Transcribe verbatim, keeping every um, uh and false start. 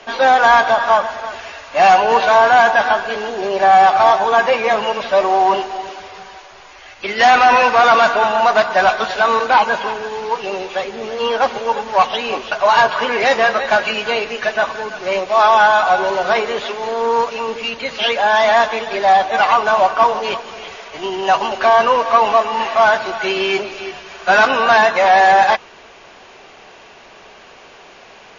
لا تخف يا موسى لا تخف إني لا يخاف لدي المرسلون إلا من ظلم ثم بدل حسنا بعد سوء فإني غفور رحيم وأدخل يدك في جيبك تخرج بيضاء من غير سوء في تسع آيات إلى فرعون وقومه إنهم كانوا قوما فاسقين فلما جاء